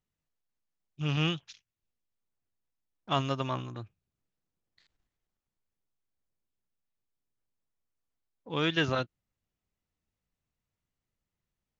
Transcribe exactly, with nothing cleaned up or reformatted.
Hı hı. Anladım, anladım. Öyle zaten.